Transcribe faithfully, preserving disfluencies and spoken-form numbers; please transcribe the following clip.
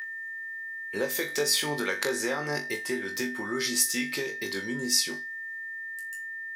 L'affectation de la caserne était le dépôt logistique et de munitions.